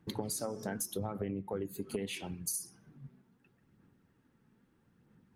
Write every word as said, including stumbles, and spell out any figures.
consultants to have any qualifications.